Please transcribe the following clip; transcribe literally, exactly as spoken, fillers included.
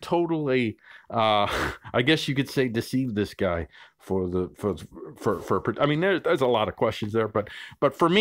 totally, uh, I guess you could say, deceived this guy for the for for for. I mean, there's there's a lot of questions there, but but for me.